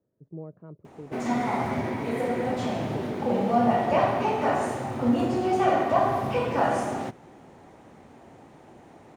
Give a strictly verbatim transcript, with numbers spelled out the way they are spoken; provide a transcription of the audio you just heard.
It's more complicated than 괜찮아. people It's think. okay. 공무원 합격 패커스. 공인 중개사 합격 패커스.